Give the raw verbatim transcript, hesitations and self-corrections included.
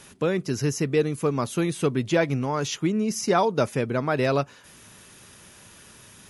Participantes receberam informações sobre diagnóstico inicial da febre amarela,